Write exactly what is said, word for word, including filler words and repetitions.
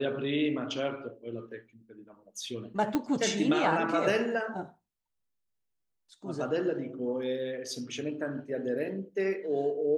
prima, certo, e poi la tecnica di lavorazione. Ma tu cucini Senti, ma anche? Una padella, ah. Scusa. Una padella dico, è semplicemente antiaderente o,